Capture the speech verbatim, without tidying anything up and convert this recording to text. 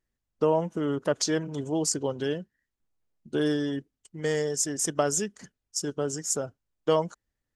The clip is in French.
Donc, euh, quatrième niveau au secondaire. De- mais c'est c'est basique. C'est basique ça. Donc,